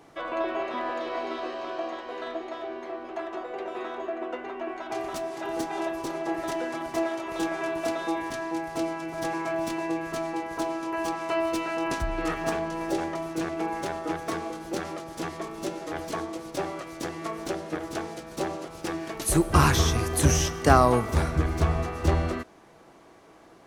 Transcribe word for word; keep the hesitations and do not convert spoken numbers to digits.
Zu Asche, zu Staub.